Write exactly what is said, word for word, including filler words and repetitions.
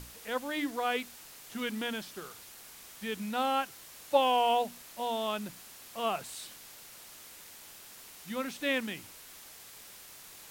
every right to administer, did not fall on us. Do you understand me?